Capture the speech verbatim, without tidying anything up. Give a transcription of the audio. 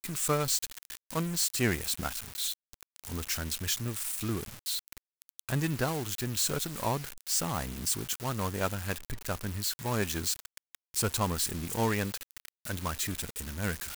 first on mysterious matters, on the transmission of fluids, and indulged in certain odd signs which one or the other had picked up in his voyages, Sir Thomas in the Orient, and my tutor in America.